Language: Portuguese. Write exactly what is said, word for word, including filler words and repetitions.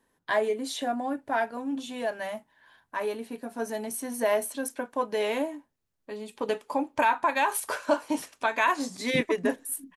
Aí eles chamam e pagam um dia, né? Aí ele fica fazendo esses extras pra poder a gente poder comprar, pagar as coisas, pagar as dívidas.